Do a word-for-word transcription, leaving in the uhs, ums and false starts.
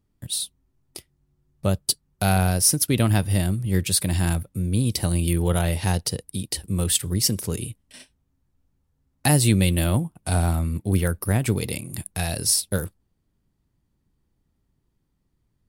But uh, since we don't have him, you're just going to have me telling you what I had to eat most recently. As you may know, um, we are graduating as, or